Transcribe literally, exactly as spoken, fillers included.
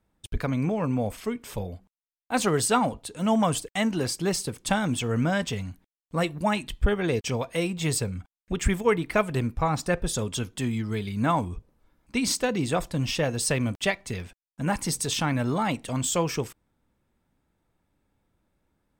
is becoming more and more fruitful. As a result, an almost endless list of terms are emerging, like white privilege or ageism, which we've already covered in past episodes of Do You Really Know? These studies often share the same objective, and that is to shine a light on social